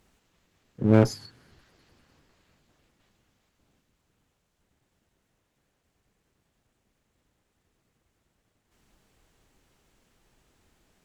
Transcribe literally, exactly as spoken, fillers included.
بس